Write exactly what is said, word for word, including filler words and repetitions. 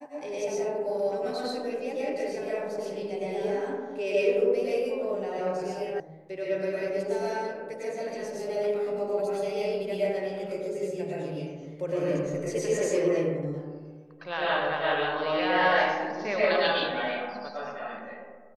eh, es algo no más superficial, pero sí algo se similaridad que el grupo con la ocasión. Pero lo que estaba pensando en la sociedad de imagen un poco más allá y mira también que tú te sientas bien, por dentro, que te sientas segura y cómoda. Claro, claro, la comodidad es ser segura misma, digamos, básicamente.